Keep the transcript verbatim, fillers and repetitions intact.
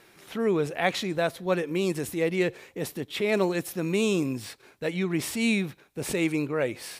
through is actually, that's what it means. It's the idea, it's the channel, it's the means that you receive the saving grace.